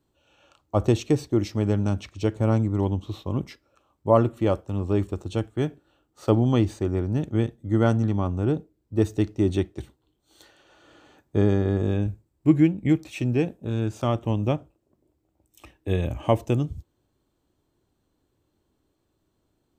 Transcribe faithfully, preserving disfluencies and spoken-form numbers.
Ateşkes görüşmelerinden çıkacak herhangi bir olumsuz sonuç, varlık fiyatlarını zayıflatacak ve savunma hisselerini ve güvenli limanları destekleyecektir. Ee, bugün yurt içinde e, saat onda e, haftanın